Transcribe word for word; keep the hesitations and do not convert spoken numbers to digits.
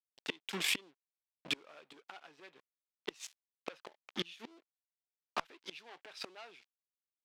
c'est tout le film de, de A à Z. Et parce qu'il joue, en fait, il joue un personnage